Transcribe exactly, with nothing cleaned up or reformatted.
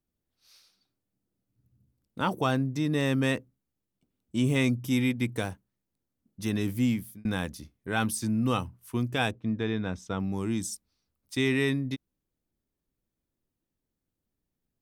nakwa ndị na-eme ihe nkiri dịka Genevieve Nnaji, Ramsey Nouah, Funke Akindele na Sam Maurice chere ndị